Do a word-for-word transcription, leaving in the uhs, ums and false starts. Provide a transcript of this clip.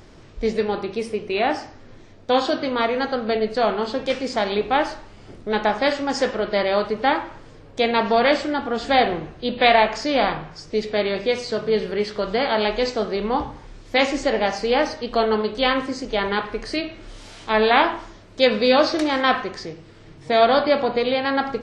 της δημοτικής θητείας, τόσο τη Μαρίνα των Μπενιτσών όσο και της Αλίπας, να τα θέσουμε σε προτεραιότητα και να μπορέσουν να προσφέρουν υπεραξία στις περιοχές στις οποίες βρίσκονται, αλλά και στο Δήμο, θέσεις εργασίας, οικονομική άνθηση και ανάπτυξη, αλλά και βιώσιμη ανάπτυξη. Θεωρώ ότι αποτελεί ένα αναπτυξιακό